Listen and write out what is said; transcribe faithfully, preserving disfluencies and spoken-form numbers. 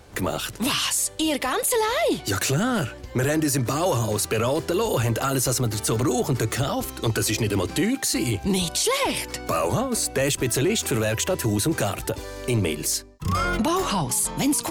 gemacht. Was? Ihr ganz allein? Ja klar. Wir haben uns im Bauhaus beraten lassen, haben alles, was wir dazu brauchen, gekauft. Und das war nicht einmal teuer. Nicht schlecht. Bauhaus, der Spezialist für Werkstatt, Haus und Garten. In Mils. Bauhaus. Wenn's